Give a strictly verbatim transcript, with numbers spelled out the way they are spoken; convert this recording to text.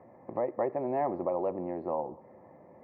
Right, right then and there, I was about eleven years old.